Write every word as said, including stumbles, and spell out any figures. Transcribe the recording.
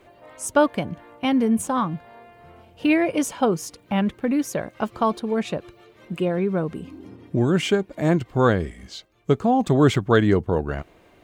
spoken and in song. Here is host and producer of Call to Worship, Gary Roby. Worship and praise, the Call to Worship radio program.